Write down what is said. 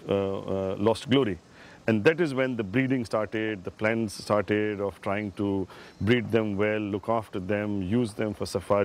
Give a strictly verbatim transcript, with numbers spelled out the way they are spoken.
uh, uh, lost glory. And that is when the breeding started, the plans started of trying to breed them well, look after them, use them for safari.